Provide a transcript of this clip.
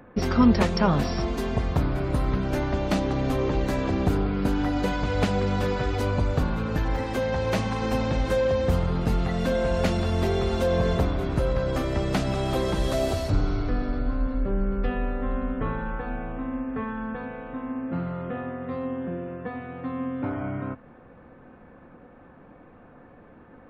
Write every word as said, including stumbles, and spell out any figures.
Please contact us.